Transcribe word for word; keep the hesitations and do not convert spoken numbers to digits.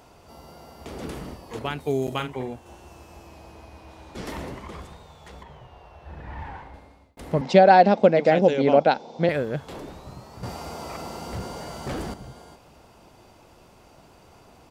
บ้านปูบ้านปูผมเชื่อได้ถ้าคนในแก๊งผมมีรถอะไม่เออ